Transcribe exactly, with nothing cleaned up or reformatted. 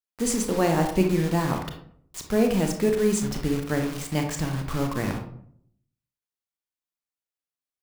This is the way I figure it out. Sprague has good reason to be afraid he's next on the program.